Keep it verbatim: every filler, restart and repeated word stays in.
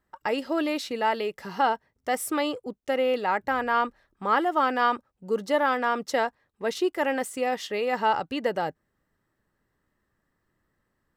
ऐहोले शिलालेखः तस्मै उत्तरे लाटानां, मालवानां, गुर्जराणां च वशीकरणस्य श्रेयः अपि ददाति।